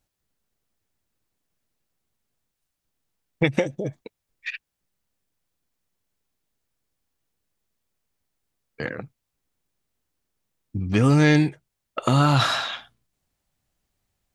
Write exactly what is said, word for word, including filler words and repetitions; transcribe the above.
Yeah. Villain. Uh